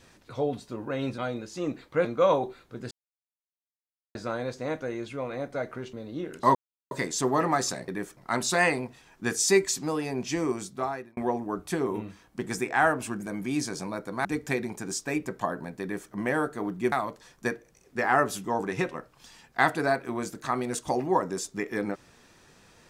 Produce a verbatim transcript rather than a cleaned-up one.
holds the reins behind the scene, President go, but the Zionist, anti-Israel, and anti-Christian many years. Oh. Okay, so what am I saying? If I'm saying that six million Jews died in World War Two mm. because the Arabs would give them visas and let them out, dictating to the State Department that if America would give out, that the Arabs would go over to Hitler. After that, it was the Communist Cold War. This, the, in,